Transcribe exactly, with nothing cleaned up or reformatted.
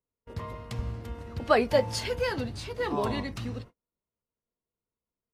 오빠 일단 최대한 우리 최대한 어. 머리를 비우고